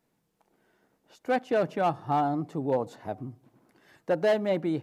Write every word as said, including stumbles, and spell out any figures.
Stretch out your hand towards heaven, that there may be